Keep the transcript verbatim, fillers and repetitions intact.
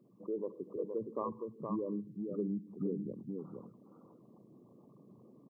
Głowa sekretarza, wiem, że nic nie wiem.